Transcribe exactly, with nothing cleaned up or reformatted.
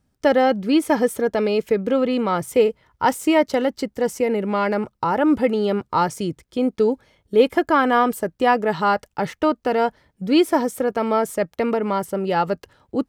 उत्तर द्विसहस्रतमे फेब्रुवरी मासे अस्य चलच्चित्रस्य निर्माणम् आरम्भणीयम् आसीत् किन्तु लेखकानां सत्याग्रहात् अष्टोत्तर द्विसहस्रतम सेप्टेम्बर् मासं यावत् उत्तरं